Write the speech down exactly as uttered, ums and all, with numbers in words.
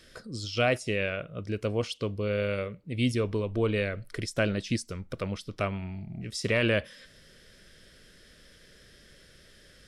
сжатие для того, чтобы видео было более кристально чистым, потому что там в сериале